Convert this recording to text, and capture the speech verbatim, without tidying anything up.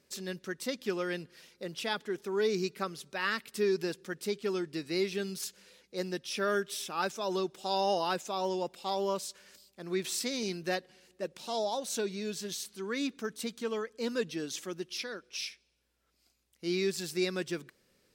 And in particular, in, in chapter three, he comes back to the particular divisions in the church. I follow Paul, I follow Apollos. And we've seen that, that Paul also uses three particular images for the church. He uses the image of